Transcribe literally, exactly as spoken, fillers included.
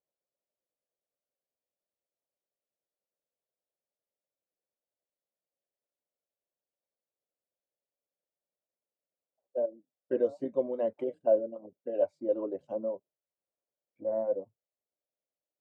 Claro, pero sí como una queja de una mujer, así algo lejano, claro.